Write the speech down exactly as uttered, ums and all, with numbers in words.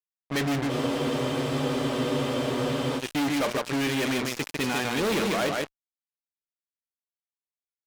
maybe the huge opportunity. I mean, sixty-nine million, right?